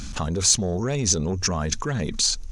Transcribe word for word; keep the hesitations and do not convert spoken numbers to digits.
kind of small raisin or dried grapes.